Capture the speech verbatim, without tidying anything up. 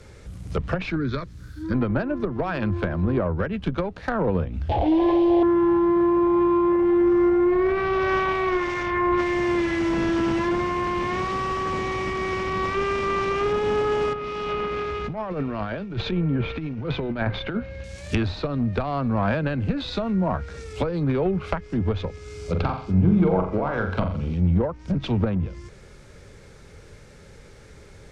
The pressure is up, and the men of the Ryan family are ready to go caroling. Marlon Ryan, the senior steam whistle master, his son Don Ryan, and his son Mark playing the old factory whistle atop the New York Wire Company in York, Pennsylvania.